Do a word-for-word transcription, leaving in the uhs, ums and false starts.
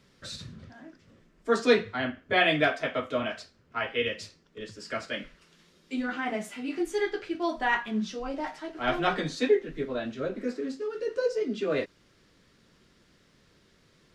Okay. Firstly, I am banning that type of donut. I hate it. It is disgusting. Your Highness, have you considered the people that enjoy that type of donut? I have not considered the people that enjoy it because there is no one that does enjoy it.